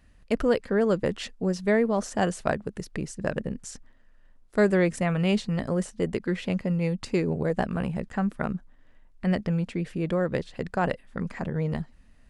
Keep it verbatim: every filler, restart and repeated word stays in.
Ippolit Kirillovich was very well satisfied with this piece of evidence. Further examination elicited that Grushenka knew, too, where that money had come from, and that Dmitry Fyodorovich had got it from Katerina.